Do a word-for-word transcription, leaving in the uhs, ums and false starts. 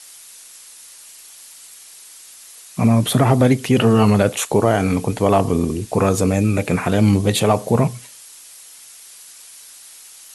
انا بصراحه بقالي كتير ما لعبتش كوره، يعني انا كنت بلعب الكوره زمان لكن حاليا ما بقتش العب كوره.